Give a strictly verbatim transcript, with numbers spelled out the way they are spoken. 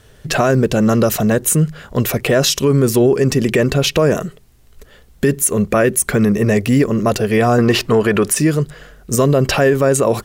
digital miteinander vernetzen und Verkehrsströme so intelligenter steuern. Bits und Bytes können Energie und Material nicht nur reduzieren, sondern teilweise auch